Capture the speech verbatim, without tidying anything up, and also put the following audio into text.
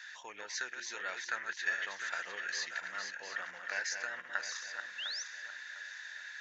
خلاصه روز رفتم به تهران فرا رسید و من بارم و قصدم از